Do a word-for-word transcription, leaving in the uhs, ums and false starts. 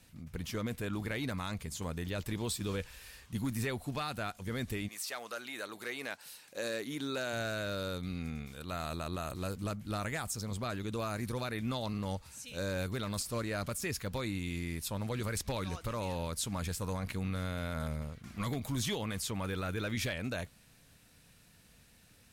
principalmente dell'Ucraina, ma anche insomma degli altri posti dove, di cui ti sei occupata. Ovviamente iniziamo da lì, dall'Ucraina. Eh, il, la, la, la, la, la ragazza, se non sbaglio, che doveva ritrovare il nonno, sì. eh, quella è una storia pazzesca. Poi insomma non voglio fare spoiler, no, però insomma c'è stato anche un, una conclusione insomma della, della vicenda, ecco.